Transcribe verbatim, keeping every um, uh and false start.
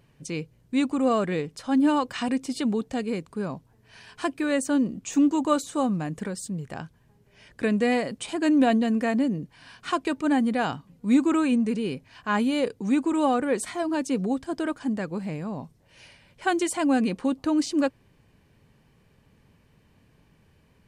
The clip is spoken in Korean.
위구르어를 전혀 가르치지 못하게 했고요. 학교에선 중국어 수업만 들었습니다. 그런데 최근 몇 년간은 학교뿐 아니라 위구르인들이 아예 위구르어를 사용하지 못하도록 한다고 해요. 현지 상황이 보통 심각